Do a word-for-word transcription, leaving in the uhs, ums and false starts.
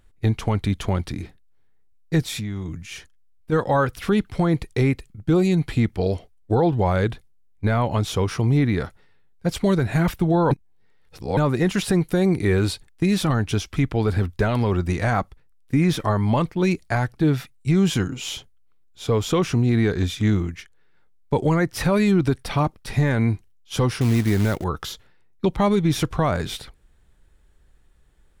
in twenty twenty. It's huge. There are three point eight billion people worldwide now on social media. That's more than half the world. Now, the interesting thing is, these aren't just people that have downloaded the app. These are monthly active users. So social media is huge. But when I tell you the top ten social media networks, you'll probably be surprised.